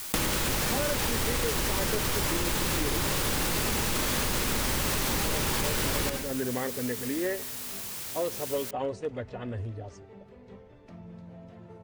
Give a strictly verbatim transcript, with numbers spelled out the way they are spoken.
का निर्माण करने के लिए असफलताओं से बचा नहीं जा सकता।